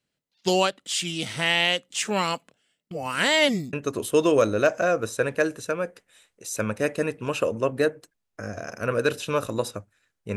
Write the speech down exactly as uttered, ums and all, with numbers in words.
thought she had Trump won. انت تقصده ولا لا؟ بس انا كلت سمك، السمكية كانت ما شاء الله بجد. آه، انا ما قدرتش ان انا اخلصها.